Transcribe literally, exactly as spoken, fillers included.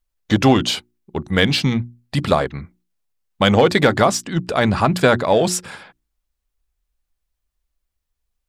Geduld und Menschen, die bleiben. Mein heutiger Gast übt ein Handwerk aus,